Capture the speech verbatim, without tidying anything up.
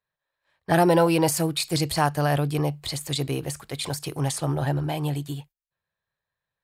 Na ramenou ji nesou čtyři přátelé rodiny, přestože by ji ve skutečnosti uneslo mnohem méně lidí.